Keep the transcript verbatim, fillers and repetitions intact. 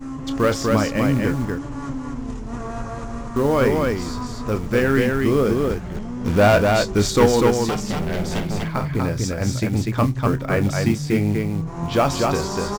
express, express my, my anger, anger. destroys the very, very good, good that, that the soul, the soul is seeking happiness, happiness and seeking comfort. I'm seeking justice. justice.